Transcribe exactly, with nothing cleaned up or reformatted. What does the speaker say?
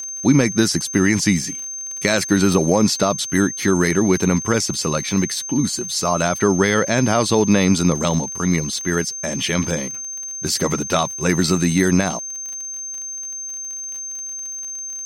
we make this experience easy. Caskers is a one-stop spirit curator with an impressive selection of exclusive, sought-after, rare, and household names in the realm of premium spirits and champagne. Discover the top flavors of the year now.